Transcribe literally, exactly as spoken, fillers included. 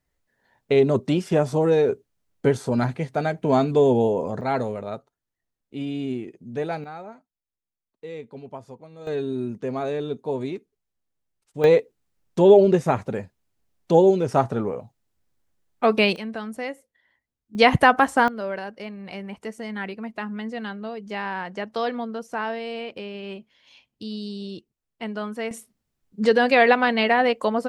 eh, noticias sobre personas que están actuando raro, ¿verdad? Y de la nada, eh, como pasó con lo del tema del COVID, fue todo un desastre, todo un desastre luego. Ok, entonces ya está pasando, ¿verdad? En, en este escenario que me estás mencionando, ya, ya todo el mundo sabe, eh, y entonces yo tengo que ver la manera de cómo